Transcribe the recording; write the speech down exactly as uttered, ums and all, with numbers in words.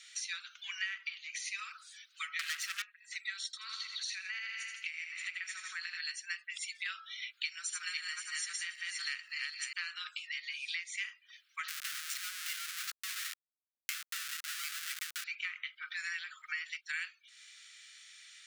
una elección por violación a principios constitucionales, que en este caso fue la violación al principio que nos habla de la separación del Estado y de la Iglesia por la violación de la República, el propio día de la jornada electoral.